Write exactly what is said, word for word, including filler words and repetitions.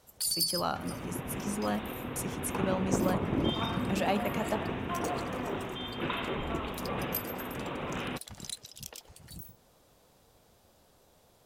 cítila fyzicky zle, psychicky veľmi zle. A že aj taká tá...